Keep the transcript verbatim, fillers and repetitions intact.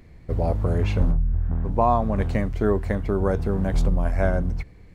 of operation. The bomb, when it came through, it came through right through next to my head.